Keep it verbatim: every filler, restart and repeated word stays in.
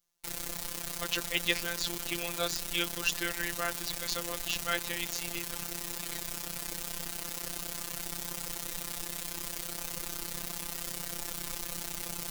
Ha csak egyetlen szót kimondasz, gyilkos törré változik a szavad, és bátyáid szívében húzódik.